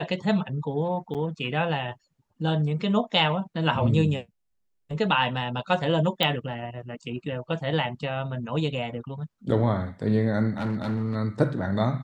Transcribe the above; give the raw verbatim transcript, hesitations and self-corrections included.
cái thế mạnh của của chị đó là lên những cái nốt cao á, nên là hầu như Ừ. những, những cái bài mà mà có thể lên nốt cao được là là chị đều có thể làm cho mình nổi da gà được luôn á. Đúng rồi, tự nhiên anh anh anh, anh thích bạn đó.